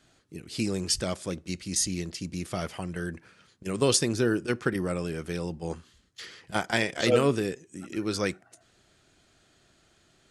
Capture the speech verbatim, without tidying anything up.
you know, healing stuff like B P C and T B five hundred. You know, those things, they're, they're pretty readily available. I, I know that it was like